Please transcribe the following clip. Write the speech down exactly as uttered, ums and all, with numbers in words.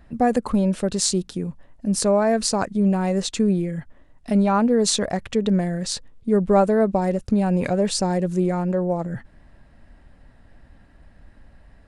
by the queen for to seek you, and so I have sought you nigh this two year. And yonder is Sir Ector de Maris, your brother abideth me on the other side of the yonder water.